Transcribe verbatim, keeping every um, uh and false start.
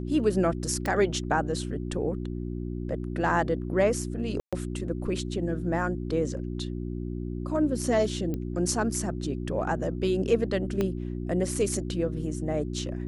He was not discouraged by this retort, but glided gracefully off to the question of Mount Desert. Conversation on some subject or other being evidently a necessity of his nature.